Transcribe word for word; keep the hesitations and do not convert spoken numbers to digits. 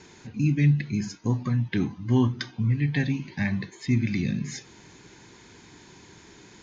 The event is open to both military and civilians.